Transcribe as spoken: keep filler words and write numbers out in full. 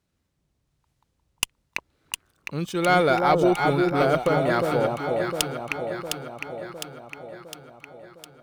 Ŋutsu la le abo ƒom kple eƒe miafɔ.